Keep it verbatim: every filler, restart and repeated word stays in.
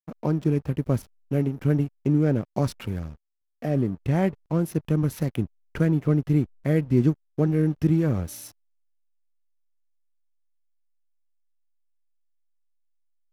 on July thirty-first, nineteen twenty in Vienna, Austria. Ellen died on September second, twenty twenty-three at the age of one hundred three years.